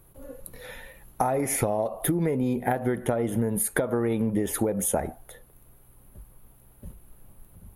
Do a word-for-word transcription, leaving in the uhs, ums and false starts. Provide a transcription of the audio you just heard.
I saw too many advertisements covering this website.